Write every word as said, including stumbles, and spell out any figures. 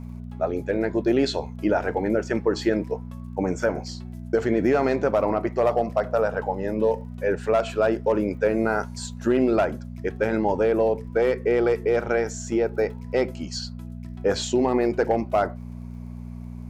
la linterna que utilizo y la recomiendo al cien por ciento. Comencemos. Definitivamente para una pistola compacta les recomiendo el flashlight o linterna Streamlight. Este es el modelo T L R siete X. Es sumamente compacto,